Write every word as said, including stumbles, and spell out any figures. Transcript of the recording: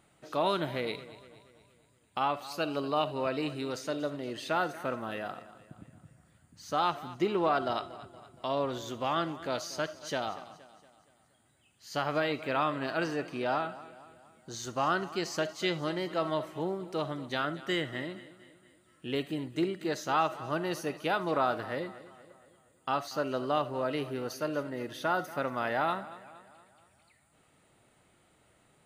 कौन है? आप सल्लल्लाहु अलैहि वसल्लम ने इरशाद फरमाया, साफ दिल वाला और जुबान का सच्चा। सहाबाए किराम ने अर्ज किया, जुबान के सच्चे होने का मफहूम तो हम जानते हैं, लेकिन दिल के साफ होने से क्या मुराद है? आप सल्लल्लाहु अलैहि वसल्लम ने इरशाद फरमाया,